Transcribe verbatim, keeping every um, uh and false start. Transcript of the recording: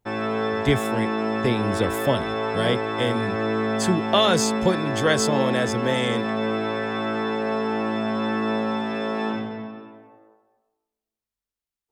different things are funny, right? And to us, putting a dress on as a man,